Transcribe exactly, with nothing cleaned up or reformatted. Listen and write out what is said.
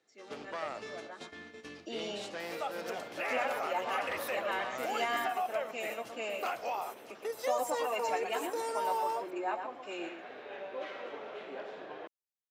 Y claro, viajar, viajar sería, yo creo que es lo que, que todos aprovecharíamos con la oportunidad, porque